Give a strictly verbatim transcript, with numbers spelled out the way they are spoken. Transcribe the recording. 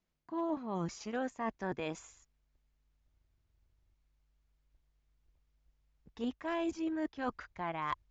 広報城里です。議会事務局から